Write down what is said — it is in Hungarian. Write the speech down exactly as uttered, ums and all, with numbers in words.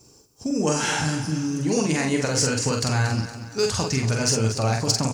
Hú, jó néhány évvel ezelőtt volt, talán öt-hat évvel ezelőtt találkoztam